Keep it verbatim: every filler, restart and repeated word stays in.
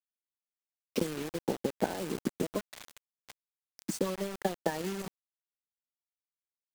que viven en Bogotá y son encantadísimos